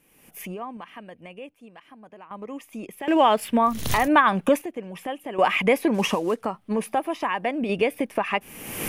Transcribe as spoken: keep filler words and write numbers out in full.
صيام محمد نجاتي، محمد العمروسي، سلوى عثمان. أما عن قصة المسلسل وأحداثه المشوقة، مصطفى شعبان بيجسد في حكي